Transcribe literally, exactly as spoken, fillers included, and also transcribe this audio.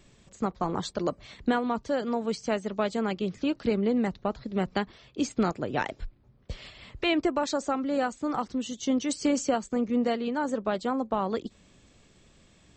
planlaşdırılıb. Məlumatı Novosti Azərbaycan Agentliyi Kremlin mətbuat xidmətinə istinadla yayıb. B M T Baş Assambleyasının altmış üçüncü sessiyasının gündəliyini Azərbaycanla bağlı